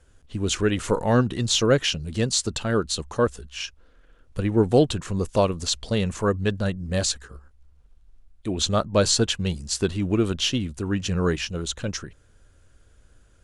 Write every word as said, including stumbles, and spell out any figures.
He was ready for armed insurrection against the tyrants of Carthage, but he revolted from the thought of this plan for a midnight massacre. It was not by such means that he would have achieved the regeneration of his country.